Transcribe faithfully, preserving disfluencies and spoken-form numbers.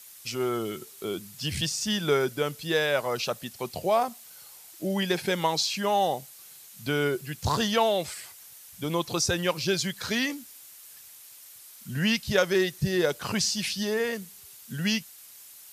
Je, euh, difficile d'un Pierre chapitre trois, où il est fait mention de, du triomphe de notre Seigneur Jésus-Christ, lui qui avait été crucifié, lui